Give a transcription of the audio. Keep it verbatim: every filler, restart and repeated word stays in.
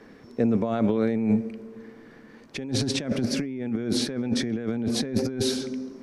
in the Bible. In Genesis chapter three and verse seven to eleven, it says this: